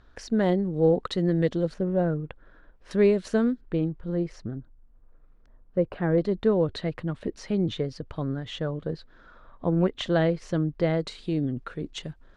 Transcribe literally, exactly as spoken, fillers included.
Six men walked in the middle of the road, three of them being policemen. They carried a door taken off its hinges upon their shoulders, on which lay some dead human creature,